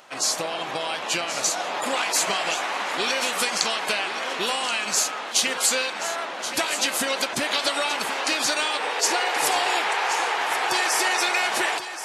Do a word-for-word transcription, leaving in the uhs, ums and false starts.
And stolen by Jonas. Great smother. Little things like that. Lyons chips it. Dangerfield to pick on the run. Gives it up. Slam forward. This is an epic.